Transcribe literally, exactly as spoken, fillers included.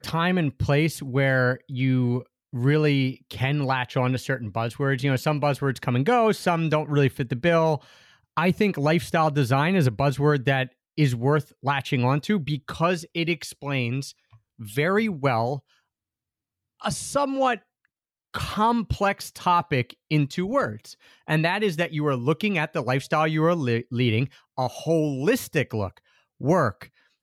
time and place where you really can latch on to certain buzzwords. You know, some buzzwords come and go, some don't really fit the bill. I think lifestyle design is a buzzword that is worth latching onto because it explains very well a somewhat complex topic in two words. And that is that you are looking at the lifestyle you are le- leading, a holistic look, work,